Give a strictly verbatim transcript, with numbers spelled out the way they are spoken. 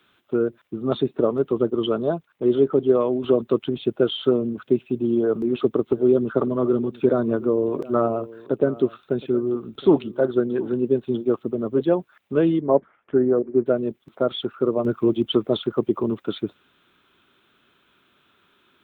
z naszej strony to zagrożenie. Jeżeli chodzi o urząd, to oczywiście też w tej chwili już opracowujemy harmonogram otwierania go dla petentów w sensie obsługi, tak, że nie, że nie więcej niż dwie osoby na wydział. No i M O P, czyli odwiedzanie starszych, schorowanych ludzi przez naszych opiekunów też jest